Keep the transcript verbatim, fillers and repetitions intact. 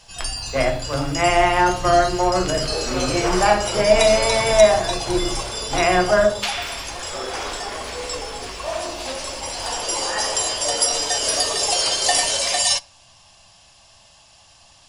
Death will never more lift me in that death, never.